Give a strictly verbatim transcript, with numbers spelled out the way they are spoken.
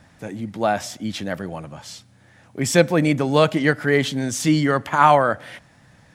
that you bless each and every one of us. We simply need to look at your creation and see your power